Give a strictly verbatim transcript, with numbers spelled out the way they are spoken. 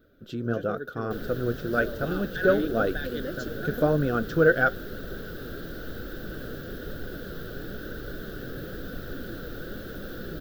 gmail dot com. Tell me what you like. Tell me what you don't like. You can follow me on Twitter at